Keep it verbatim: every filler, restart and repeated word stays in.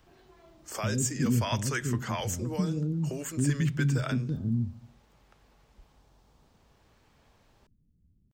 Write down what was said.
Falls Sie Ihr Fahrzeug verkaufen wollen, rufen Sie mich bitte an.